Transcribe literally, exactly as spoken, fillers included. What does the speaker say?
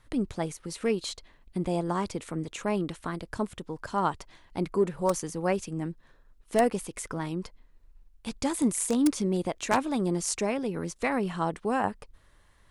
stopping place was reached, and they alighted from the train to find a comfortable cart and good horses awaiting them, Fergus exclaimed, "It doesn't seem to me that travelling in Australia is very hard work."